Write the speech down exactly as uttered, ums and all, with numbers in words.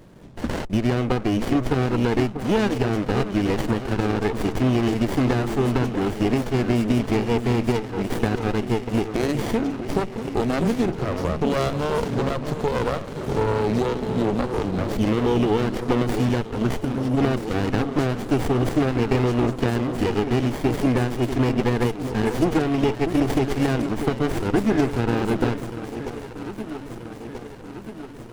Bir yanda Veysel çağrıları, diğer yanda birleşme kararı. İki yenilgisinden sonra gözlerin çevrildiği C H P'de güçler hareketli. Değişim çok önemli bir kavram. Kulağını buna tıkayarak e, yol yürümek olmaz. İmamoğlu o açıklamasıyla Kılıçdaroğlu'na bayrak mı açtı sorusuna neden olurken C H P listesinden seçime girerek Erzincan milletvekili seçilen Mustafa Sarıgül'ün kararı da